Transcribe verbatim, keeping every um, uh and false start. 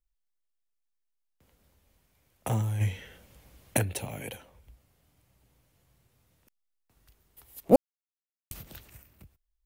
I am tired.